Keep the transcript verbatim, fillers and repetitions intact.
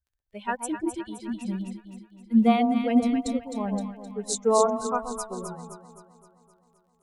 They had something to eat and drink, and then went into a corner with straw and carpets rolled around.